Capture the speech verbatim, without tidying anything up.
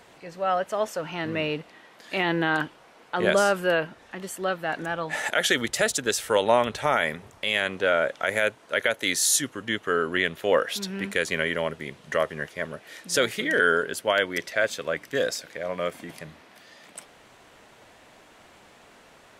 as well. It's also handmade, mm. and uh, I yes. love the. I just love that metal. Actually, we tested this for a long time, and uh, I had I got these super duper reinforced mm-hmm. because you know you don't want to be dropping your camera. Mm-hmm. So here is why we attach it like this. Okay, I don't know if you can.